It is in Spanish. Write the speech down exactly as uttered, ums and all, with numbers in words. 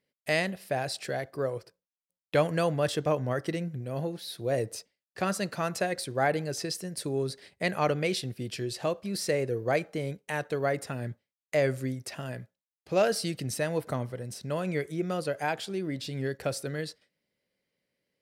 and fast-track growth. Don't know much about marketing? No sweat. Constant Contact's writing assistant tools and automation features help you say the right thing at the right time every time. Plus, you can send with confidence, knowing your emails are actually reaching your customers